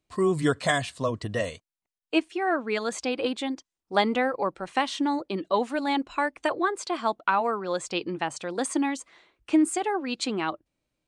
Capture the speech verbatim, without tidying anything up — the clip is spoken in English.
Prove your cash flow today. If you're a real estate agent, lender, or professional in Overland Park that wants to help our real estate investor listeners, consider reaching out